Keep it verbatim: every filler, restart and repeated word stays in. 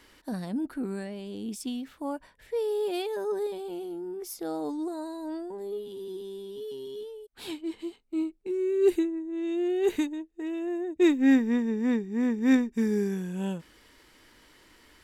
I'm crazy for feeling so lonely.